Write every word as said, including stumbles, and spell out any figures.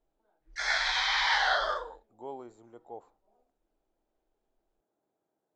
голый земляков